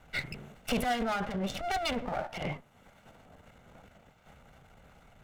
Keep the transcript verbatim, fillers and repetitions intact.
디자이너한테는 힘든 일일 것 같아.